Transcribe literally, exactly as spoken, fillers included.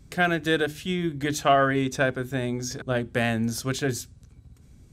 kind of did a few guitar-y type of things like bends, which is